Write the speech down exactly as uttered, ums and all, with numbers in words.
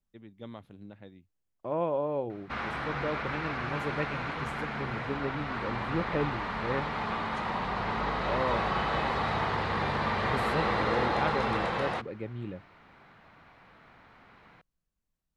ايه بيتجمع في الناحيه دي؟ اه اه، وبتصطاد بقى، وكمان المناظر بقى جنبيك السحب من الدنيا دي، بيبقى الفيو حلو، فاهم؟ اه بالظبط، هو القعدة لوحدها بتبقى جميلة.